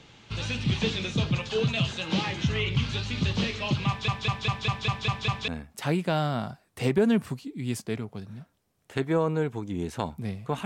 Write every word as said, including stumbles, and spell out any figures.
네, 자기가 대변을 보기 위해서 내려오거든요. 대변을 보기 위해서? 네. 그럼